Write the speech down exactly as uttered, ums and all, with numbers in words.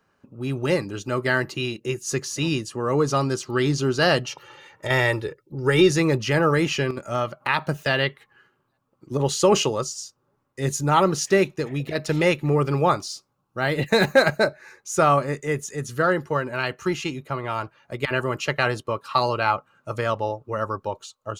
we win. There's no guarantee it succeeds. We're always on this razor's edge, and raising a generation of apathetic little socialists, it's not a mistake that we get to make more than once, right? So it, it's it's very important, and I appreciate you coming on. Again, everyone, check out his book, Hollowed Out, available wherever books are